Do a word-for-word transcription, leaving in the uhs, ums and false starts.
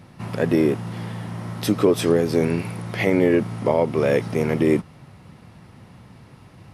I did two coats of resin, painted it all black, then I did